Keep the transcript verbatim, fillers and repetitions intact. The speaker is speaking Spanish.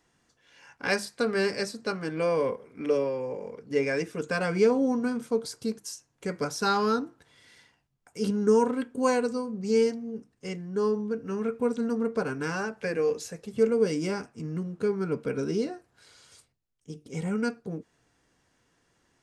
Ah, eso también, eso también lo, lo llegué a disfrutar. Había uno en Fox Kids que pasaban y no recuerdo bien el nombre, no recuerdo el nombre para nada, pero sé que yo lo veía y nunca me lo perdía. Y era una,